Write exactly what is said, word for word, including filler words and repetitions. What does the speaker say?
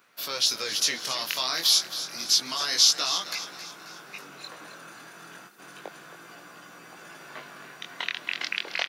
First of those two par fives, it's Maya Stark.